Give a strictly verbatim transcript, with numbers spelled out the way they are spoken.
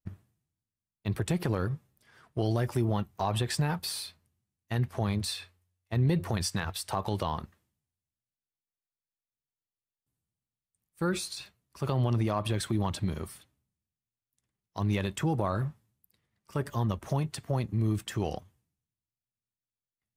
In particular, we'll likely want object snaps, endpoint, and midpoint snaps toggled on. First, click on one of the objects we want to move. On the Edit toolbar, click on the Point-to-Point Move tool.